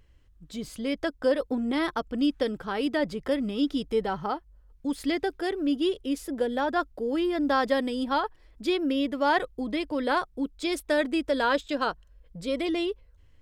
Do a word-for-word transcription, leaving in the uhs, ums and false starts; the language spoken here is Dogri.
जिसले तक्कर उ'न्नै अपनी तनखाही दा जिकर नेईं कीते दा हा उसले तक्कर मिगी इस गल्ला दा कोई अंदाजा नेईं हा जे मेदवार उ'दे कोला उच्चे स्तर दी तलाश च हा जेह्दे लेई